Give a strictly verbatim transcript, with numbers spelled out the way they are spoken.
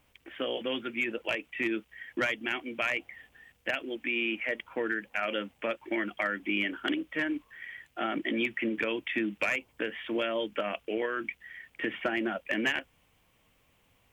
So those of you that like to ride mountain bikes, that will be headquartered out of Buckhorn R V in Huntington. Um, and you can go to bike the swell dot org to sign up. And that